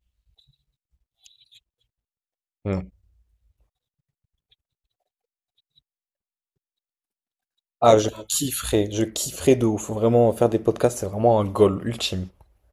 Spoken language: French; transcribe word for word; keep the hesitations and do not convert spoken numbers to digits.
Mmh. Ah, je kifferais, je kifferais de ouf. Vraiment, faire des podcasts, c'est vraiment un goal ultime.